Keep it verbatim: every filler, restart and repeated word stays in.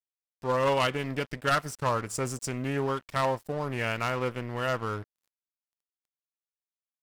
Bro, I didn't get the graphics card. It says it's in New York, California, and I live in wherever.